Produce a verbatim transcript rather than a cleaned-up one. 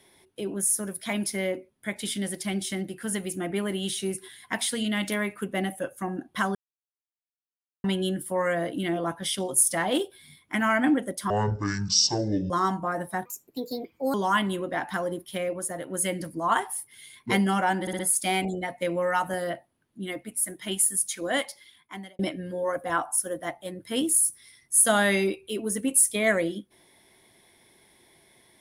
it was sort of came to practitioners' attention because of his mobility issues. Actually, you know, Derek could benefit from palliative coming in for a, you know, like a short stay. And I remember at the time being so alarmed by the fact, thinking all I knew about palliative care was that it was end of life, yep. and not understanding that there were other, you know, bits and pieces to it, and that it meant more about sort of that end piece. So it was a bit scary.